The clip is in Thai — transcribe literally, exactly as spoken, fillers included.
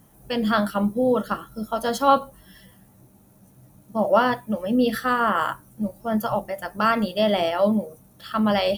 เป็นทางคำพูดค่ะ คือเขาจะชอบ บอกว่า "หนูไม่มีค่า หนูควรจะออกไปจากบ้านนี้ได้แล้ว หนูทำอะไร